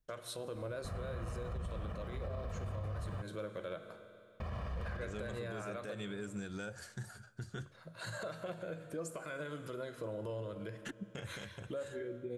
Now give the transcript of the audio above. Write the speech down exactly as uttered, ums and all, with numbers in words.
تعرف الصوت المناسبة ازاي توصل لطريقة تشوفها مناسب بالنسبة لك ولا لا. الحاجة نزلنا في التانية الجزء التاني علاقة. بإذن الله. انت يا اسطى احنا هنعمل برنامج في رمضان ولا ايه؟ لا بجد.